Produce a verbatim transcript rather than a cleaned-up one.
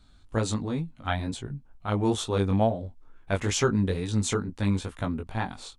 "Presently," I answered, "I will slay them all, after certain days and certain things have come to pass."